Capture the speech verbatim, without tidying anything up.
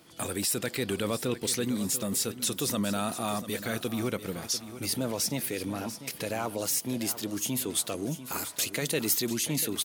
Ale vy jste také dodavatel poslední instance. Co to znamená a jaká je to výhoda pro vás? My jsme vlastně firma, která vlastní distribuční soustavu a při každé distribuční soustavě